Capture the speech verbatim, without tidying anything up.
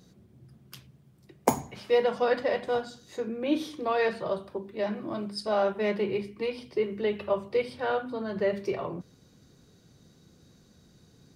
Ich werde heute etwas für mich Neues ausprobieren. Und zwar werde ich nicht den Blick auf dich haben, sondern selbst die Augen.